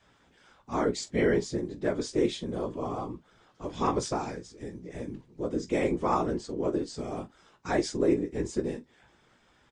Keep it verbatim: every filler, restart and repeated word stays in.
are experiencing the devastation of um, of homicides, and, and whether it's gang violence or whether it's uh, isolated incident.